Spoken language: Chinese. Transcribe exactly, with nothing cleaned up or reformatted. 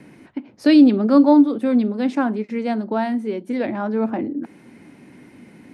哎，所以你们跟工作就是你们跟上级之间的关系基本上就是很